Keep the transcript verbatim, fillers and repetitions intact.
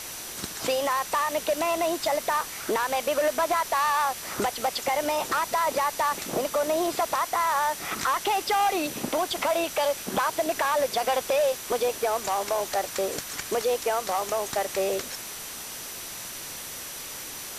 सीना तान के मैं नहीं चलता, ना मैं बिगुल बजाता, बच बच कर मैं आता जाता, इनको नहीं सताता। आंखें चौड़ी पूंछ खड़ी कर दांत निकाल झगड़ते, मुझे क्यों भौं भौं करते, मुझे क्यों भौं भौं करते।